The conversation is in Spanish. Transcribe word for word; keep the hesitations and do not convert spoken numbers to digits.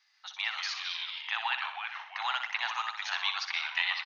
los miedos. Y qué bueno, qué bueno que tengas con tus amigos que te hayan